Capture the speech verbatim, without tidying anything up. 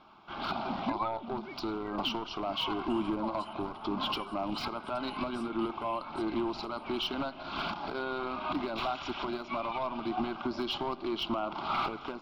Ha ott a sorsolás úgy jön, akkor tud csak nálunk szerepelni. Nagyon örülök a jó szereplésének. Igen, látszik, hogy ez már a harmadik mérkőzés volt, és már kezd